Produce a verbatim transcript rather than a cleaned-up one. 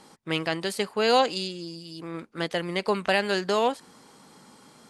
Me encantó ese juego y me terminé comprando el dos